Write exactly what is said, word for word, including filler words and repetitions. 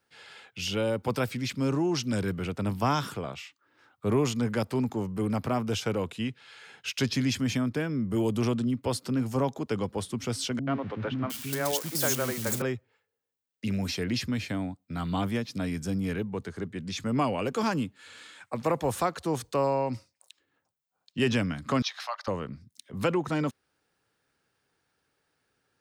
że potrafiliśmy różne ryby, że ten wachlarz różnych gatunków był naprawdę szeroki. Szczyciliśmy się tym, było dużo dni postnych w roku, tego postu przestrzegano, to też nam sprzyjało i tak dalej, i tak dalej. I musieliśmy się namawiać na jedzenie ryb, bo tych ryb jedliśmy mało. Ale kochani, a propos faktów, to jedziemy. Kącik faktowy. Według najnowszych